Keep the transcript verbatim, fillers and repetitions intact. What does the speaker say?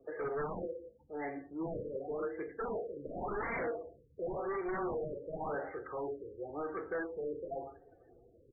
and you know what it's expensive. Every one of the products are coastal, one hundred percent coastal.